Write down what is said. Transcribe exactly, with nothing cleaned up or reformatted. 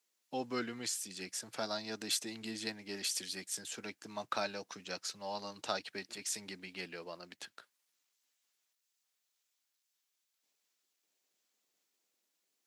o bölümü isteyeceksin falan ya da işte İngilizceni geliştireceksin, sürekli makale okuyacaksın, o alanı takip edeceksin gibi geliyor bana bir tık.